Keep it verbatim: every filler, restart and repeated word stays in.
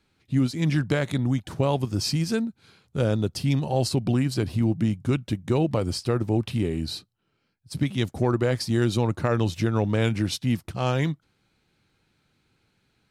He was injured back in week twelve of the season, and the team also believes that he will be good to go by the start of O T As. Speaking of quarterbacks, the Arizona Cardinals general manager Steve Keim